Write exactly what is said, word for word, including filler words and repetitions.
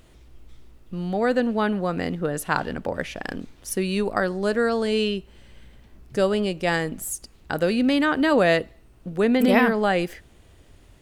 more than one woman who has had an abortion. So you are literally going against, although you may not know it, women yeah. in your life